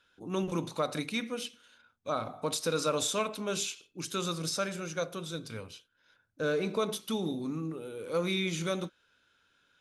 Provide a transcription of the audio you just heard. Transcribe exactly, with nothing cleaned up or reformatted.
num grupo de quatro equipas, ah, podes ter azar ou sorte, mas os teus adversários vão jogar todos entre eles. Ah, enquanto tu, n- ali jogando